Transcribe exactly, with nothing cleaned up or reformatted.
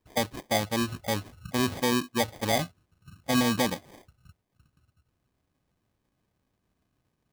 of, of, of also yesterday, and I did it.